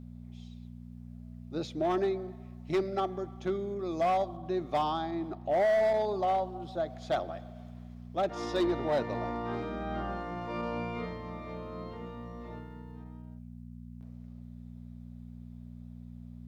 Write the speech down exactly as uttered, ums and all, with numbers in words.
This morning, hymn number two, Love Divine, All Loves Excelling. Let's sing it worthily.